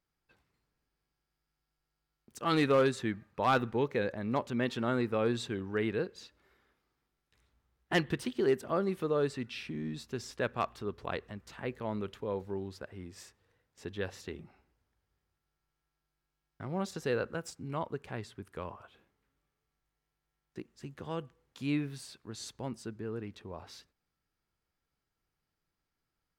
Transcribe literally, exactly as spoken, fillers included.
It's only those who buy the book, and not to mention only those who read it. And particularly, it's only for those who choose to step up to the plate and take on the twelve rules that he's suggesting. I want us to say that that's not the case with God. See, see, God gives responsibility to us.